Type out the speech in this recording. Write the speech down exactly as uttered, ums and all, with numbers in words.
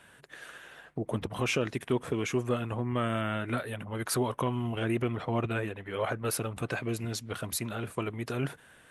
وكنت بخش على التيك توك فبشوف بقى ان هم، لا يعني هم بيكسبوا ارقام غريبة من الحوار ده. يعني بيبقى واحد مثلا فتح بيزنس بخمسين الف ولا بمية الف،